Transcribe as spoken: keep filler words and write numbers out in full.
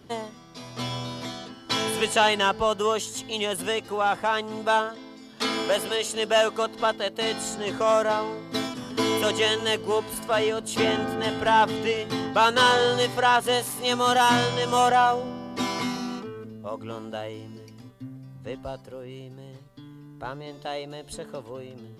Zwyczajna podłość i niezwykła hańba, bezmyślny bełkot, patetyczny chorał, codzienne głupstwa i odświętne prawdy, banalny frazes, niemoralny morał. Oglądajmy, wypatrujmy, pamiętajmy, przechowujmy.